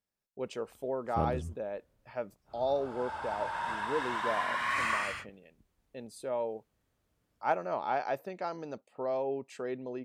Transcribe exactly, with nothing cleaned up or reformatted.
which are four guys Fun. that have all worked out really well, in my opinion. And so, I don't know. I, I think I'm in the pro trade Malik